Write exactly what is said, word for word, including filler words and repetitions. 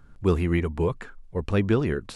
Will he read a book or play billiards?